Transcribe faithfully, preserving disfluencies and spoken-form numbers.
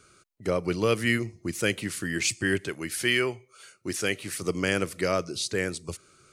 God, we love you. We thank you for your spirit that we feel. We thank you for the man of God that stands before